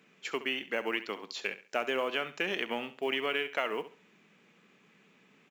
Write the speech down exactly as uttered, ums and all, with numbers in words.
ছবি ব্যবহৃত হচ্ছে তাদের অজান্তে এবং পরিবারের কারো